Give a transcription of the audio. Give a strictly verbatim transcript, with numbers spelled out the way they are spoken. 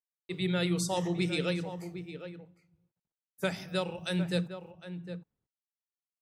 بما يصاب به غيرك، فاحذر أن تكون